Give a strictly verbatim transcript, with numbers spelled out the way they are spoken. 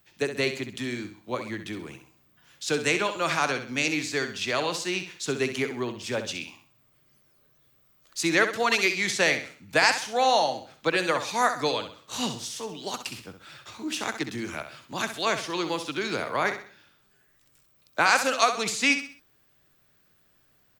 that they could do what you're doing. So they don't know how to manage their jealousy, so they get real judgy. See, they're pointing at you saying, that's wrong, but in their heart going, oh, so lucky. I wish I could do that. My flesh really wants to do that, right? Now, that's an ugly secret.